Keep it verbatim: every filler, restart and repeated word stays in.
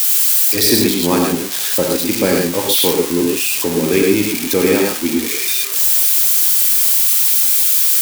Ese mismo año participa en Oxford Blues como Lady Victoria Wilkes.